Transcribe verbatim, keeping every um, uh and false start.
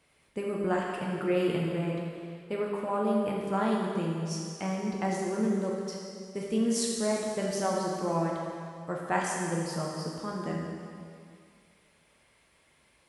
They were black and gray and red. They were crawling and flying things, and as the women looked, the things spread themselves abroad or fastened themselves upon them.